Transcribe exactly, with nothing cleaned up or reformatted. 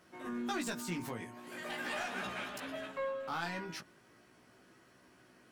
Let me set the scene for you. I'm... Tr-